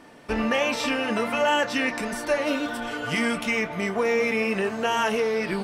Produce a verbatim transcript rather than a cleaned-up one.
The nation of logic and state, you keep me waiting and I hate it.